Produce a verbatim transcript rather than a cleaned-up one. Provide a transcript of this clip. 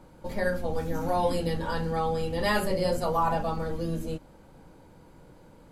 Careful when you're rolling and unrolling, and as it is, a lot of them are losing.